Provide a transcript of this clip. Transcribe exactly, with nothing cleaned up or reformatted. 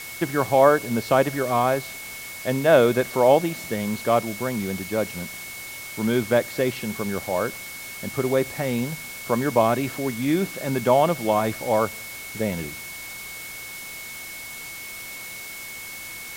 of your heart and the sight of your eyes, and know that for all these things God will bring you into judgment. Remove vexation from your heart, and put away pain from your body, for youth and the dawn of life are vanity.